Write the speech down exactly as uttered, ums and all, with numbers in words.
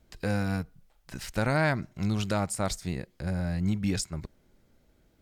Вторая нужда о Царстве Небесном.